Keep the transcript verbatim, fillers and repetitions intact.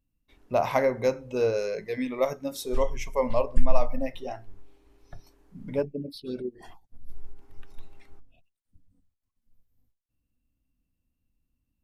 لا حاجة بجد جميلة، الواحد نفسه يروح يشوفها من أرض الملعب هناك يعني. بجد نفسه يروح.